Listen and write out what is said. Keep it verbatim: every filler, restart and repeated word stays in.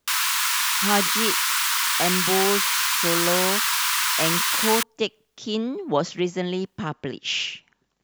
Haji Ambo Sooloh and Ko Teck Kin was recently published